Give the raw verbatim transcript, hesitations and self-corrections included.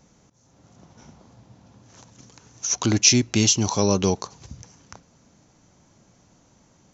включи песню холодок